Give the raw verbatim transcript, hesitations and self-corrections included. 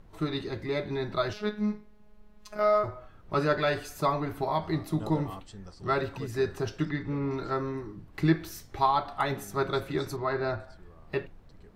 für dich erklärt in den drei Schritten. Äh, was ich ja gleich sagen will vorab, in Zukunft werde ich diese zerstückelten ähm, Clips, Part eins, zwei, drei, vier und so weiter